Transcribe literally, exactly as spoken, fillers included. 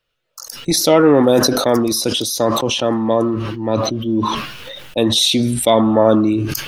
He starred in romantic comedies such as "Santosham Manmadhu" and "Shivamani".